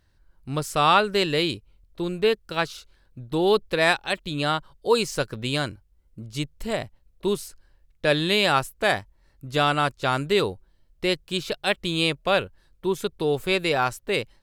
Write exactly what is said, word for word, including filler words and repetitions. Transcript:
मसाल दे लेई, तुं'दे कश दो-त्रै हट्टियां होई सकदियां न जित्थै तुस टल्लें आस्तै जाना चांह्‌दे ओ, ते किश हट्टियें पर तुस तोह्‌फे दे आस्तै